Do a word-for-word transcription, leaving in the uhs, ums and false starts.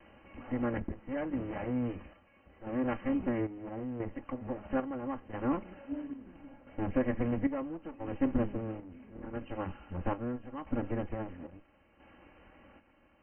tema especial y ahí la ve la gente y ahí es como se arma la magia, ¿no? O sea que significa mucho porque siempre es un, una noche más, o sea, una noche más, pero quiere ser